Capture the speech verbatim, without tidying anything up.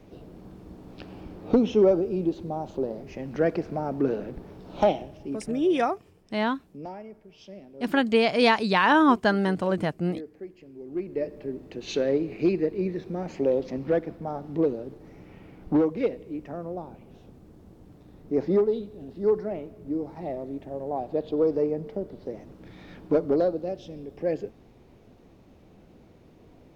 Whosoever eateth my flesh and drinketh my blood hath eternal life. Hos mig, ja. Ja. Ja, for det, jeg, jeg har hatt den mentaliteten. Read that to, to say, he that eateth my flesh and drinketh my blood will get eternal life. If you'll eat and if you'll drink, you'll have eternal life. That's the way they interpret that. But beloved, that's in the present